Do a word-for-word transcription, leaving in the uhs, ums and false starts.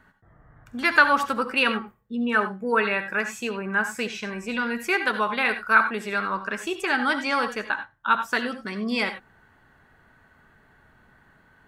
Для того, чтобы крем имел более красивый, насыщенный зеленый цвет, добавляю каплю зеленого красителя, но делать это абсолютно не